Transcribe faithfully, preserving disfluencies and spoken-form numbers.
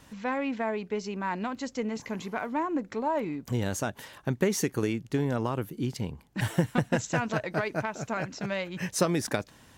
very, very busy man, not just in this country, but around the globe. Yes, I, I'm basically doing a lot of eating. That sounds like a great pastime to me. Somebody's got